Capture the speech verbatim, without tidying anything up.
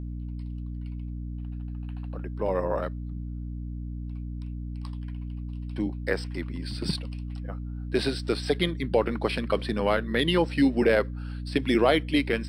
or deploy our app to S A V system. Yeah, this is the second important question comes in. Many of you would have simply right click and